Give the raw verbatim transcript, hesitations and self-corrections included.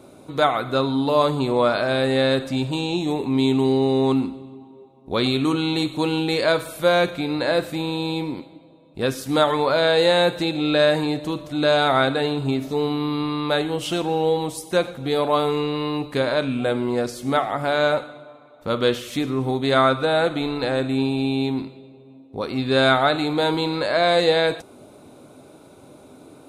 بعد الله وآياته يؤمنون ويل لكل أفاك أثيم يسمع آيات الله تتلى عليه ثم يصر مستكبرا كأن لم يسمعها فبشره بعذاب أليم وإذا علم من آيات